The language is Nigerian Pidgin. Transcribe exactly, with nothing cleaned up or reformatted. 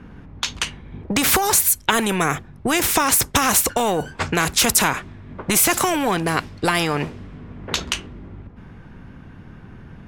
The first animal wey fast pass all na cheetah. The second one na lion.